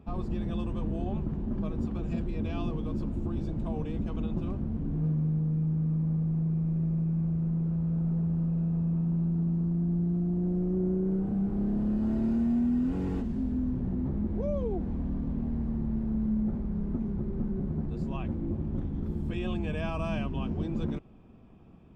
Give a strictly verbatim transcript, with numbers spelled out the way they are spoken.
I was getting a little bit warm, but it's a bit happier now that we've got some freezing cold air coming into it. Feeling it out, eh? I'm like, when's it gonna